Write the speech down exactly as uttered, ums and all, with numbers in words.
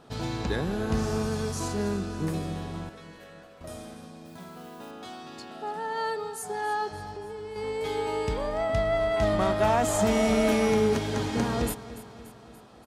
Makasih.